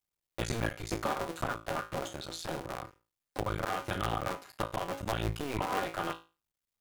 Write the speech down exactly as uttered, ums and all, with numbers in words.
Esimerkiksi karhut välttävät toistensa seuraa. Koiraat ja naarat tapaavat vain kiima-aikana.